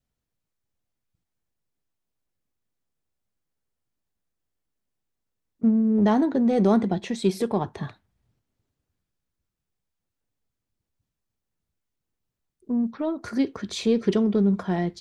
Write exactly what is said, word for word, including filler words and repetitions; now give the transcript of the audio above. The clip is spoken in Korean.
음, 나는 근데 너한테 맞출 수 있을 것 같아. 음, 그럼 그게, 그치. 그 정도는 가야지.